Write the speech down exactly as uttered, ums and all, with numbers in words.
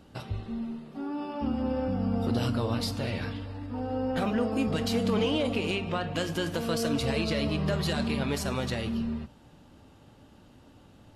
खुदा का वास्ता है यार, हम लोग कोई बच्चे तो नहीं है कि एक बात दस दस दफा समझाई जाएगी तब जाके हमें समझ आएगी।